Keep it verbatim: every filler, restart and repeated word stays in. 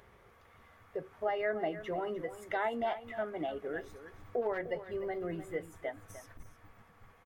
The player may join the Skynet Terminators or the Human Resistance.